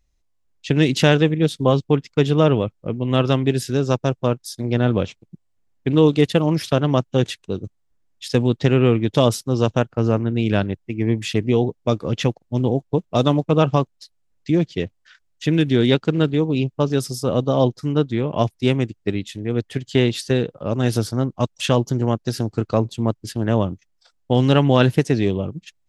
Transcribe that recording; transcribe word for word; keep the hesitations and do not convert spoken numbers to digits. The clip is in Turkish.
Şimdi içeride biliyorsun bazı politikacılar var. Bunlardan birisi de Zafer Partisi'nin genel başkanı. Şimdi o geçen on üç tane madde açıkladı. İşte bu terör örgütü aslında zafer kazandığını ilan etti gibi bir şey. Bir o, bak açık onu oku. Adam o kadar haklı diyor ki. Şimdi diyor yakında diyor bu infaz yasası adı altında diyor af diyemedikleri için diyor ve Türkiye işte anayasasının altmış altıncı maddesi mi kırk altıncı maddesi mi ne varmış? Onlara muhalefet ediyorlarmış.